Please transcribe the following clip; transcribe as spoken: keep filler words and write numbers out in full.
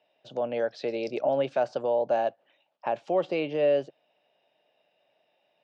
festival in New York City, the only festival that had four stages.